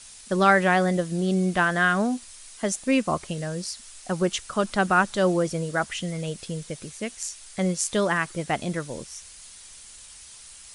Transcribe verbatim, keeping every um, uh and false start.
The large island of Mindanao has three volcanoes, of which Cotabato was in eruption in eighteen fifty-six and is still active at intervals.